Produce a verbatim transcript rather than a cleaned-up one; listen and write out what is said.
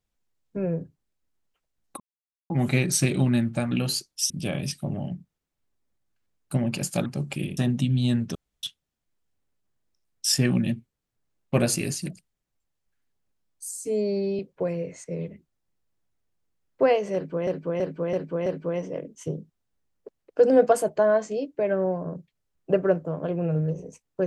Mm. Como que se unen tan los, ya es como, como que hasta el toque sentimientos se unen, por así decirlo. Sí, puede ser. Puede ser, puede ser, puede ser, puede ser, puede ser, puede ser, sí. Pues no me pasa tan así, pero de pronto algunas veces. Pues